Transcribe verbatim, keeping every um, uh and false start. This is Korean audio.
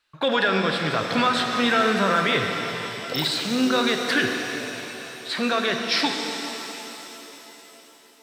바꿔보자는 것입니다. 토마스 쿤이라는 사람이 이 생각의 틀, 생각의 축,